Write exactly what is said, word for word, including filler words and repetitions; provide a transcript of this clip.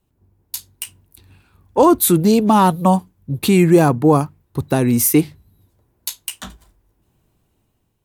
Otu n'ime anọ nke iri abụọ pụtara ise.